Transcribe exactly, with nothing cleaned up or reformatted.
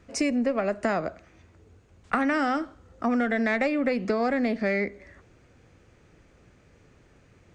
வச்சிருந்து வளர்த்தாவ. ஆனால் அவனோட நடையுடை தோரணைகள்,